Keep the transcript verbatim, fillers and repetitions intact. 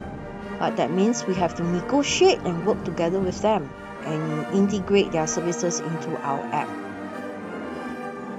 But that means we have to negotiate and work together with them and integrate their services into our app.